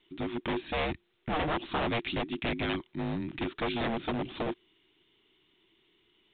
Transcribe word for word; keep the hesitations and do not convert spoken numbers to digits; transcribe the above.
de vous passer un morceau avec Lady Gaga. Mmh, qu'est-ce que j'aime ce morceau.